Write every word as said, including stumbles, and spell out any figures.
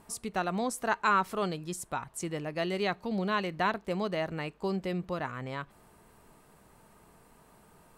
Ospita la mostra Afro negli spazi della Galleria Comunale d'Arte Moderna e Contemporanea.